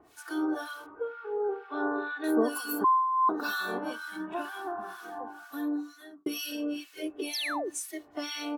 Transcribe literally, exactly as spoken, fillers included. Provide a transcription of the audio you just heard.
When the beat begins to fade,